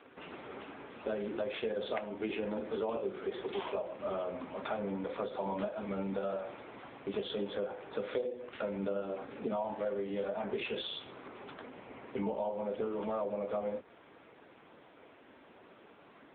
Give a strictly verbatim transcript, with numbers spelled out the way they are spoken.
They, they share the same vision as I do for this football club. Um, I came in the first time I met them, and uh, we just seemed to, to fit. And uh, you know, I'm very uh, ambitious in what I want to do and where I want to go in.